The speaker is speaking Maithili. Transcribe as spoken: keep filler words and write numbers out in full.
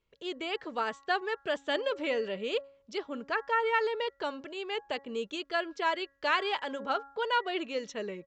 ई देखि वास्तवमे प्रसन्न भेल रही जे हुनका कार्यालयमे कम्पनीमे तकनीकी कर्मचारीक कार्य अनुभव कोना बढ़ि गेल छलैक।